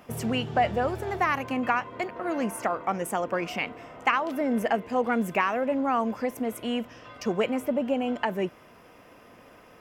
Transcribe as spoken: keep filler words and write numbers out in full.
this week, but those in the Vatican got an early start on the celebration. Thousands of pilgrims gathered in Rome Christmas Eve to witness the beginning of a